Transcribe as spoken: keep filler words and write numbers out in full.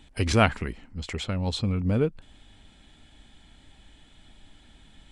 Exactly, Mister Samuelson admitted.